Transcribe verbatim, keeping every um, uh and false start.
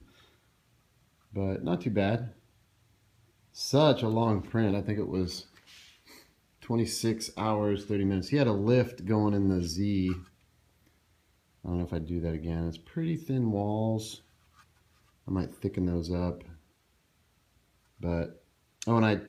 but not too bad. Such a long print. I think it was twenty-six hours, thirty minutes. He had a lift going in the Z. I don't know if I'd do that again. It's pretty thin walls. I might thicken those up. But, oh, and I